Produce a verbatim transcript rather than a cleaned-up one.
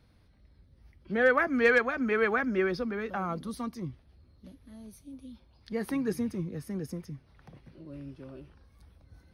Mary, what Mary, what Mary, what Mary? So Mary, uh, do something. I sing it. Yeah, sing the same thing. Yeah, sing the same thing. We enjoy.